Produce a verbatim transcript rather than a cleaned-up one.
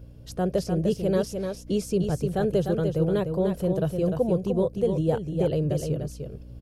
manifestantes indígenas y simpatizantes durante una concentración con motivo del día de la invasión.